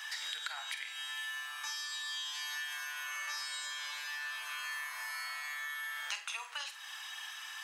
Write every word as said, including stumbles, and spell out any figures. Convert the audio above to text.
in the country. The global